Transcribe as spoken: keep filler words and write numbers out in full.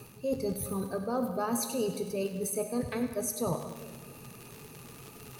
Headed from above Bar Street to take the second anchor stop.